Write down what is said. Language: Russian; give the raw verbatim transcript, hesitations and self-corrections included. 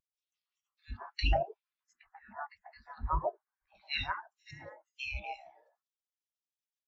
Пятая серия.